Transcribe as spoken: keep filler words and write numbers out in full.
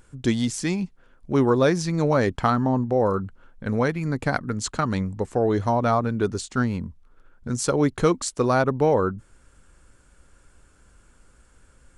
Do ye see? We were lazing away time on board, and waiting the captain's coming before we hauled out into the stream, and so we coaxed the lad aboard,